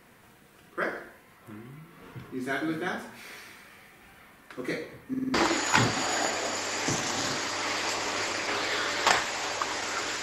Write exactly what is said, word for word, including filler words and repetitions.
Correct? Mm-hmm. You happy with that? Okay.